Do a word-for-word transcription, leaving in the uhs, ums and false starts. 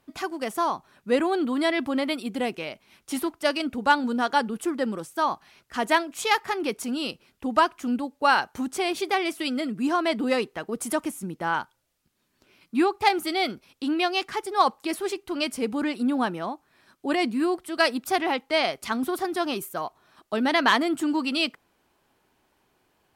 타국에서 외로운 노년을 보내는 이들에게 지속적인 도박 문화가 노출됨으로써 가장 취약한 계층이 도박 중독과 부채에 시달릴 수 있는 위험에 놓여 있다고 지적했습니다. 뉴욕타임스는 익명의 카지노 업계 소식통의 제보를 인용하며 올해 뉴욕주가 입찰을 할 때 장소 선정에 있어 얼마나 많은 중국인이